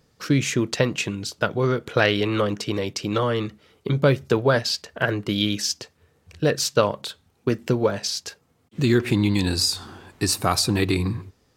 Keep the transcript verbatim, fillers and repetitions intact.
crucial tensions that were at play in nineteen eighty-nine in both the West and the East. Let's start with the West. The European Union is is fascinating.